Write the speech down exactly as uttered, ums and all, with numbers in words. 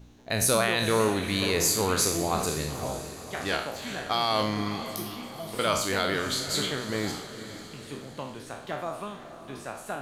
And so Andor would be a source of lots of info. Yeah. Um, what else do we have here? Searching for